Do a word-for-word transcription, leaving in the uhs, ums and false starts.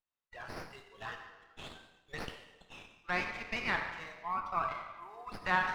در سه بلند داشتن مثل و اینکه بگم که ما تا امروز در